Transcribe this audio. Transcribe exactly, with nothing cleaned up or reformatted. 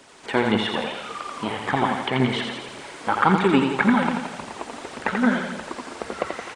Turn this way. Yeah, come on, turn this way. Now come to me, come on. Come on.